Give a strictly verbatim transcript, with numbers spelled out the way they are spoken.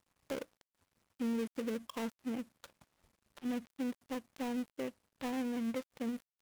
invisible cosmic connections that transcend time and distance.